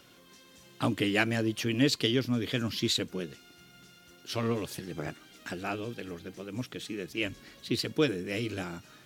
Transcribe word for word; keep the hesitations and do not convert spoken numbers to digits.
Aunque ya me ha dicho Inés que ellos no dijeron sí se puede, solo lo celebraron, al lado de los de Podemos que sí decían sí se puede, de ahí la,